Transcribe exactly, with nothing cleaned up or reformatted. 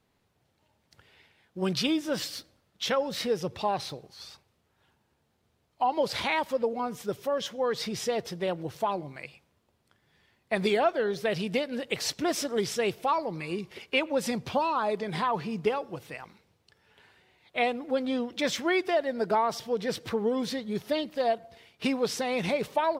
When Jesus chose his apostles, almost half of the ones, the first words he said to them were, "Follow me." And the others that he didn't explicitly say, "Follow me," it was implied in how he dealt with them. And when you just read that in the gospel, just peruse it, you think that he was saying, "Hey, follow